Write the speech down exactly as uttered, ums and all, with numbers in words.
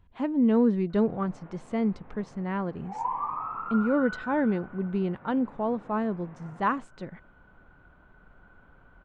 Heaven knows we don't want to descend to personalities, and your retirement would be an unqualifiable disaster.